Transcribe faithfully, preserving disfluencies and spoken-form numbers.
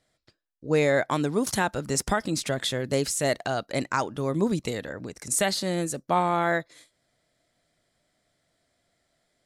where on the rooftop of this parking structure, they've set up an outdoor movie theater with concessions, a bar.